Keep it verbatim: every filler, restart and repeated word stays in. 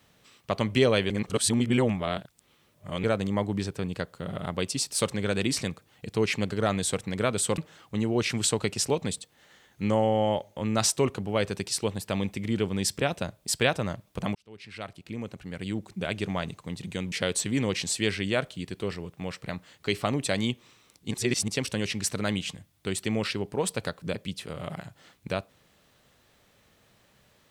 Потом белое вино Саувиньон. Винограда не могу без этого никак обойтись. Это сорт винограда Рислинг. Это очень многогранный сорт винограда. Сорт, у него очень высокая кислотность, но настолько бывает эта кислотность там интегрирована и, спрята, и спрятана, потому что очень жаркий климат, например, юг, да, Германии, какой-нибудь регион, получаются вина очень свежие, яркие, и ты тоже вот можешь прям кайфануть. Они интересны тем, что они очень гастрономичны. То есть ты можешь его просто как, да, пить, да.